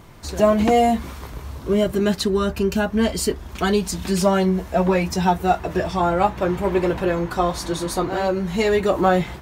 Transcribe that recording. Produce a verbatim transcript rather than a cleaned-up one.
Down here we have the metal working cabinet. It's, I need to design a way to have that a bit higher up. I'm probably going to put it on casters or something. Um, here we got my